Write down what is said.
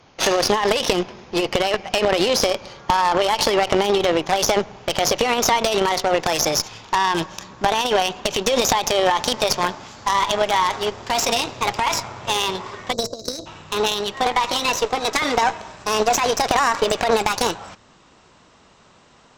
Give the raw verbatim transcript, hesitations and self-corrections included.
If it was not leaking, you could be able to use it. Uh, we actually recommend you to replace them, because if you're inside there, you might as well replace this. Um, but anyway, if you do decide to uh, keep this one, uh, it would uh, you press it in at a press and put this in key, and then you put it back in as you put in the timing belt, and just how you took it off, you'll be putting it back in.